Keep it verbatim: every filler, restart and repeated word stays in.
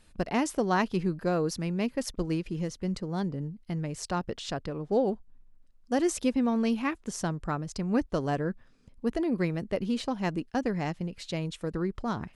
But as the lackey who goes may make us believe he has been to London, and may stop at Châtellerault, let us give him only half the sum promised him with the letter, with an agreement that he shall have the other half in exchange for the reply.